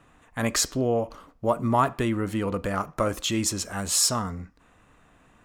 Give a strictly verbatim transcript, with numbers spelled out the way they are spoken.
and explore what might be revealed about both Jesus as Son